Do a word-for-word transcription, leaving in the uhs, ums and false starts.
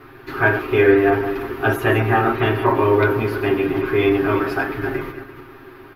criteria of setting down a plan for oil revenue spending and creating an oversight committee.